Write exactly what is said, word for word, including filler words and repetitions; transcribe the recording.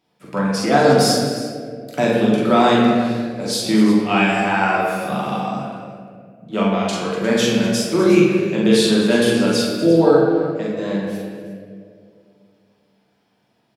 For Brandon T. Adams, I have Live to Grind. That's two. I have uh, Young Entrepreneur Convention. That's three. Ambitious Adventures. That's four. And then